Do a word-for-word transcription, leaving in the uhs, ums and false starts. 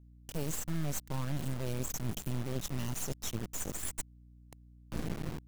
Kaysen was born and raised in Cambridge, Massachusetts.